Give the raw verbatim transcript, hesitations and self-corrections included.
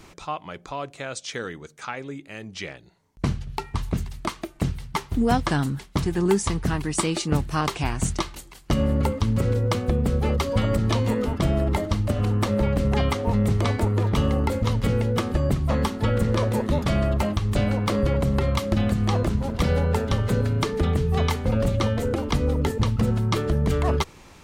Pop my podcast cherry with Kylie and Jen. Welcome to the Loose and Conversational Podcast.